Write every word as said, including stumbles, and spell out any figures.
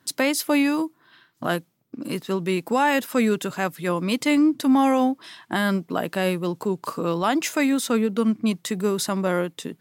space for you. Like, it will be quiet for you to have your meeting tomorrow, and like I will cook uh, lunch for you, so you don't need to go somewhere to